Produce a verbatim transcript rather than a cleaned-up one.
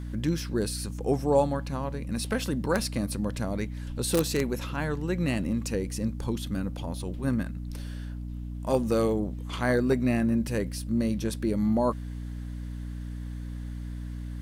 reduce risks of overall mortality and especially breast cancer mortality associated with higher lignan intakes in postmenopausal women. Although higher lignan intakes may just be a marker